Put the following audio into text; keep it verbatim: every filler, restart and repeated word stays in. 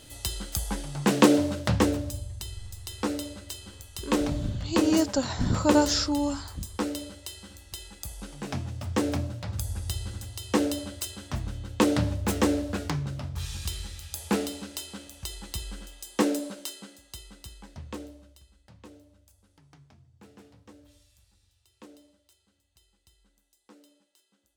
И это хорошо.